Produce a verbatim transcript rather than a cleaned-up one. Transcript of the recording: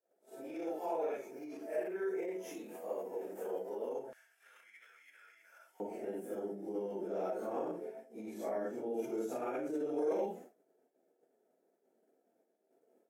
Neil Hollick, the editor-in-chief of Open Film Globe, open film globe dot com. These are tumultuous times in the world.